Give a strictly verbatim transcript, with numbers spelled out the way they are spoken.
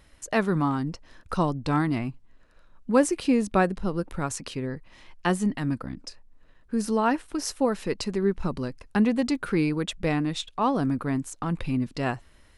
Evrémonde, called Darnay, was accused by the public prosecutor as an emigrant, whose life was forfeit to the Republic under the decree which banished all emigrants on pain of death.